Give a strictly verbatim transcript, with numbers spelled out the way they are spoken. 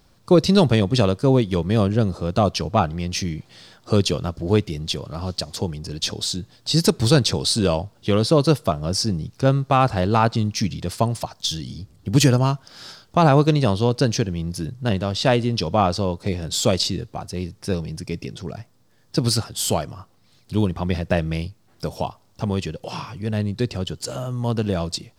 各位听众朋友，不晓得各位有没有任何到酒吧里面去喝酒，那不会点酒，然后讲错名字的糗事？其实这不算糗事哦，有的时候这反而是你跟吧台拉近距离的方法之一，你不觉得吗？吧台会跟你讲说正确的名字，那你到下一间酒吧的时候，可以很帅气的把 这, 这个名字给点出来，这不是很帅吗？如果你旁边还带妹的话，他们会觉得哇，原来你对调酒这么的了解。